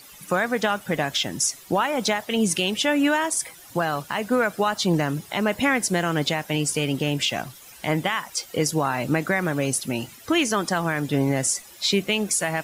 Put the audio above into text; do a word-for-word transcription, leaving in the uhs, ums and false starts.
Forever Dog Productions. Why a Japanese game show, you ask? Well, I grew up watching them, and my parents met on a Japanese dating game show. And that is why my grandma raised me. Please don't tell her I'm doing this. She thinks I have